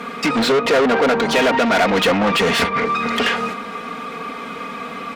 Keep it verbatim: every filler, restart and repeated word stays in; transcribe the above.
siku zote au inakuwa natokea labda mara moja moja hivi?